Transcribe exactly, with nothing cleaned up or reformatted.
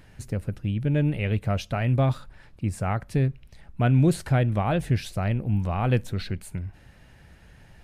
der Vertriebenen, Erika Steinbach, die sagte, man muss kein Walfisch sein, um Wale zu schützen.